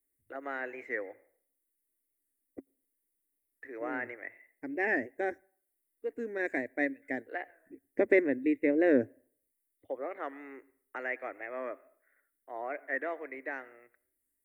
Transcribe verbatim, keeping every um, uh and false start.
แล้วมารีเซลถือว่านี่ไหมทำได้ก็ก็ซื้อมาขายไปเหมือนกันและก็เป็นเหมือนรีเซลเลอร์ผมต้องทำอะไรก่อนไหมว่าแบบอ๋อไอดอลคนนี้ดัง